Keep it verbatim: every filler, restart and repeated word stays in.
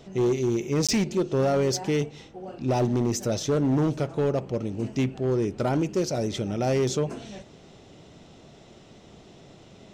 eh, en sitio, toda vez que la administración nunca cobra por ningún tipo de trámites. Adicional a eso,